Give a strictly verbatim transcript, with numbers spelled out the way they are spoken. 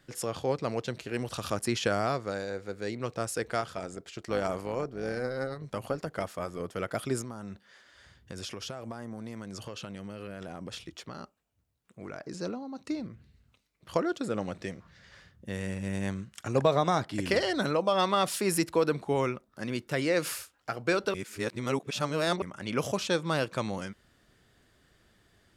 צרחות, למרות שהם מכירים אותך חצי שעה, ו- ו- ואם לא תעשה ככה, זה פשוט לא יעבוד, ואתה אוכל את הכאפה הזאת, ולקח לי זמן, איזה שלושה, ארבעה אימונים, אני זוכר שאני אומר לאבא שלי, תשמע, אולי זה לא מתאים. יכול להיות שזה לא מתאים. אני לא ברמה, כאילו. כן, אני לא ברמה הפיזית קודם כל, אני מתעייף הרבה יותר, אני לא חושב מהר כמוהם.